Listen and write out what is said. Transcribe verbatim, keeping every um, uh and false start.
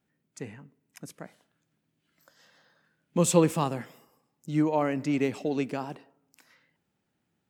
to him. Let's pray. Most Holy Father, you are indeed a holy God.